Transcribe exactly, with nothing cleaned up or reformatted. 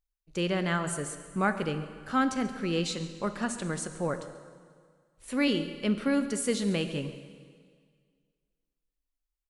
data analysis, marketing, content creation, or customer support. three. Improve decision-making.